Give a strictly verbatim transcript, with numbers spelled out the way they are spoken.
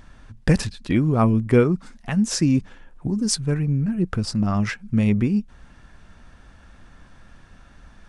Better to do, I will go and see who this very merry personage may be.